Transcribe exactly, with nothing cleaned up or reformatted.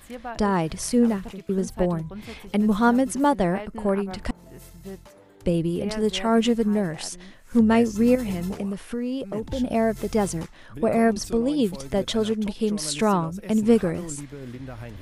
died soon after he was born, and Muhammad's mother, according to baby into the charge of a nurse who might rear him in the free, open air of the desert, where Arabs believed that children became strong and vigorous.